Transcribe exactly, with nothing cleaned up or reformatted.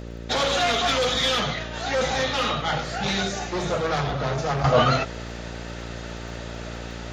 Questa non è una